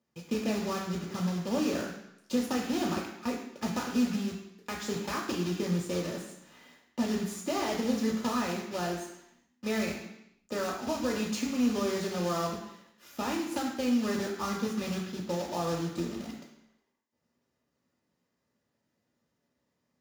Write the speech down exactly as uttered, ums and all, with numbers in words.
I think I wanted to become a lawyer, just like him. Like, I, I thought he'd be actually happy to hear me say this. But instead, his reply was, Marian, there are already too many lawyers in the world. Find something where there aren't as many people already doing it.